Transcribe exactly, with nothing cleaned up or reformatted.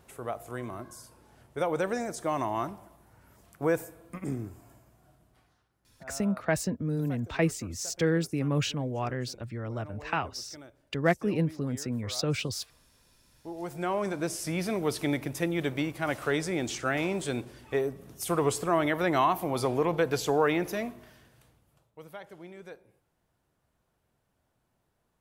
for about three months. We thought with everything that's gone on, with... Waxing crescent moon in Pisces stirs the emotional waters of your eleventh house, directly influencing your social sphere. With knowing that this season was going to continue to be kind of crazy and strange, and it sort of was throwing everything off and was a little bit disorienting, with the fact that we knew that